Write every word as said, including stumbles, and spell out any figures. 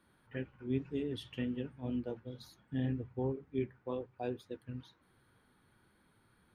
Interact with a stranger on the bus and hold it for five seconds.